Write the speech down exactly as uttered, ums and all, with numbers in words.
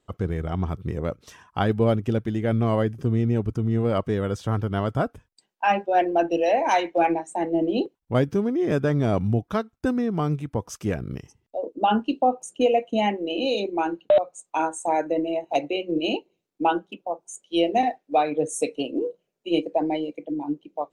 පෙරේරා මහත්මියව. ආයුබෝවන් කියලා පිළිගන්නවා වෛද්‍යතුමීනි ඔබතුමියව අපේ වැඩසටහනට නැවතත්. ආයුබෝවන් මధుර, ආයුබෝවන් අසන්නනි. වෛද්‍යතුමීනි දැන් මොකක්ද මේ monkey pox කියන්නේ? monkey pox කියලා කියන්නේ monkey pox ආසාදනය හැදෙන්නේ monkey pox කියන වෛරස් එකෙන්. ඉතින් ඒක තමයි ඒකට monkey pox